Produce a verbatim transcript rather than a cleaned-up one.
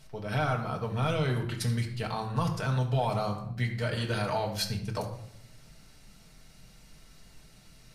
på det här med. De här har ju gjort liksom mycket annat än att bara bygga i det här avsnittet av